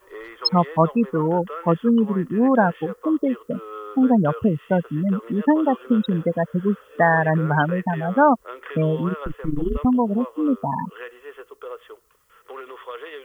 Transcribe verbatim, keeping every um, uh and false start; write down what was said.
저 버디도 버둥이들이 우울하고 힘들 때 항상 옆에 있어주는 우산 같은 존재가 되고 싶다라는 마음을 담아서 네, 이 곡을 선곡을 했습니다.